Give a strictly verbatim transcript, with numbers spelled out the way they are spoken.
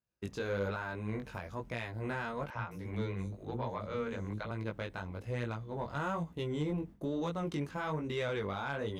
ไปเจอร้านขายข้าวแกงข้างหน้าก็ถามถึงมึงกูก็บอกว่าเออเดี๋ยวมันกำลังจะไปต่างประเทศแล้วก็บอกอ้าวอย่างนี้กูก็ต้องกินข้าวคนเดียวเดี๋ยววะอะไรอย่างเงี้ย